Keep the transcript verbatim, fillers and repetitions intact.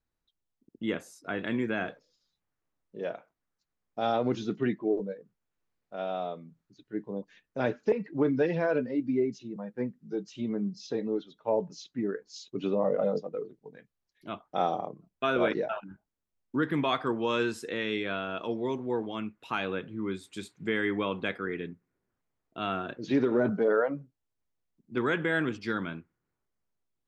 Yes, I, I knew that. Yes. Yeah. Um, which is a pretty cool name. Um, it's a pretty cool name. And I think when they had an A B A team, I think the team in Saint Louis was called the Spirits, which is all right. I always thought that was a cool name. Oh, Um, by the way, but yeah, um, Rickenbacker was a uh, a World War One pilot who was just very well decorated. Uh, is he the Red Baron? the Red Baron was German.